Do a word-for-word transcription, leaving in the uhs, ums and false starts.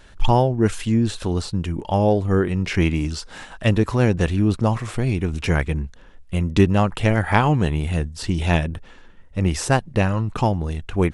Paul refused to listen to all her entreaties, and declared that he was not afraid of the dragon, and did not care how many heads he had, and he sat down calmly to wait